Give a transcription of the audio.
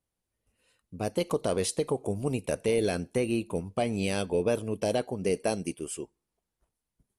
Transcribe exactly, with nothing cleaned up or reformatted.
Bateko eta besteko komunitate, lantegi, konpainia, gobernu eta erakundeetan dituzu.